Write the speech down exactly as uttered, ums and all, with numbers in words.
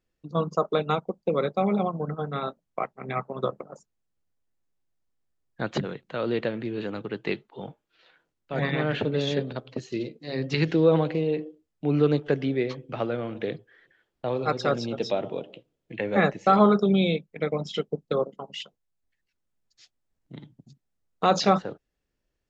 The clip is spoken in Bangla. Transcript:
যখন সাপ্লাই না করতে পারে তাহলে আমার মনে হয় না পার্টনার নেওয়ার কোনো দরকার আছে। আচ্ছা ভাই, তাহলে এটা আমি বিবেচনা করে দেখবো। হ্যাঁ হ্যাঁ পার্টনার হ্যাঁ, আসলে নিশ্চয়ই। ভাবতেছি, আহ, যেহেতু আমাকে মূলধন একটা দিবে ভালো অ্যামাউন্টে, তাহলে আচ্ছা হয়তো আমি আচ্ছা নিতে আচ্ছা। পারবো আর কি। এটাই হ্যাঁ ভাবতেছি আমি। তাহলে তুমি এটা কনসিডার করতে পারো, সমস্যা নেই। হুম, আচ্ছা। আচ্ছা।